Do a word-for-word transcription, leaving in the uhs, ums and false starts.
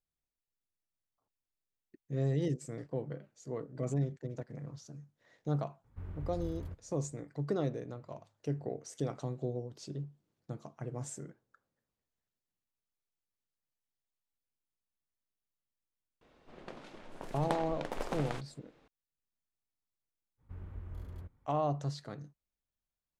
えー、いいですね、神戸。すごい、がぜん行ってみたくなりましたね。なんか、他に、そうですね、国内でなんか結構好きな観光地、なんかあります？ああー、そうなんですね。ああ、確かに。